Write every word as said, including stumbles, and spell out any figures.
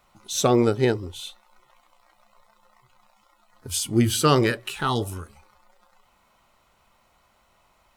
sung the hymns. We've sung at Calvary.